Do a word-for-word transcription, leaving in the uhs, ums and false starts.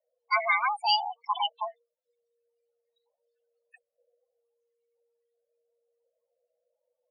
Ajá, sí, correcto.